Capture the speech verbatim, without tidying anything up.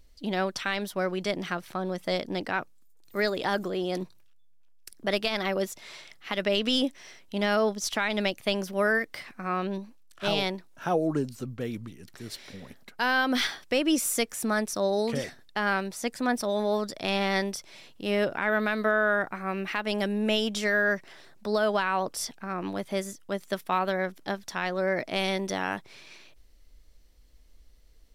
you know, times where we didn't have fun with it and it got really ugly. And but again, I was had a baby, you know, was trying to make things work. Um, how, and how old is the baby at this point? Um, baby's six months old. Okay. Um, six months old, and you. I remember um, having a major blowout um, with his with the father of, of Tyler, and uh,